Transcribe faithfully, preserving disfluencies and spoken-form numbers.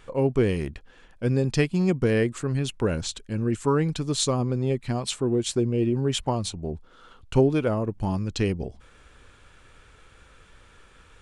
obeyed, and then taking a bag from his breast and referring to the sum in the accounts for which they made him responsible, told it out upon the table.